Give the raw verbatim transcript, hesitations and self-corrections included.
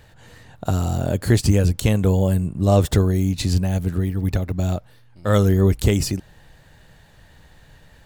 Uh, Christy has a Kindle and loves to read. She's an avid reader. We talked about earlier with Casey.